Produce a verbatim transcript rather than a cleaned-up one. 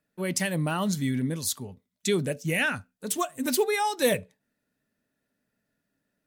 We attended Mounds View to middle school. Dude, that's, yeah, that's what, that's what we all did.